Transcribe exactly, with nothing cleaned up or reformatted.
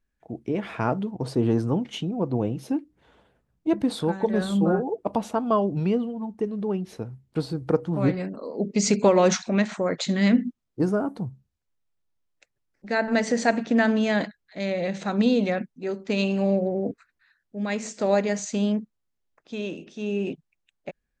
errado, ou seja, eles não tinham a doença, e a pessoa Caramba. começou a passar mal, mesmo não tendo doença. Pra, você- pra tu ver. Olha, o psicológico como é forte, né? Exato. Gabi, mas você sabe que na minha eh, família eu tenho uma história assim que, que